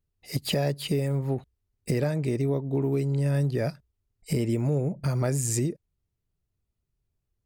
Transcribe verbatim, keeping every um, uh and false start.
ekya kyenvu era ng'eri waggulu w'ennyanja erimu amazzi.